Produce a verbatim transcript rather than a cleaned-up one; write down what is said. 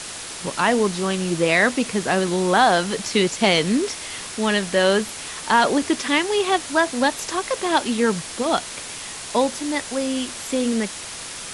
Well, I will join you there because I would love to attend one of those. Uh, with the time we have left, let's talk about your book. Ultimately, seeing the